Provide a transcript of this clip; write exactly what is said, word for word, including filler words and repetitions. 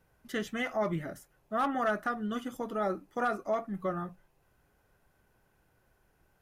چشمه آبی هست و من مرتب نوک خود را پر از آب می کنم